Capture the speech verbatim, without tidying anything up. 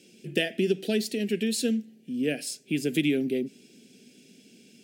Would that be the place to introduce him? Yes, he's a video game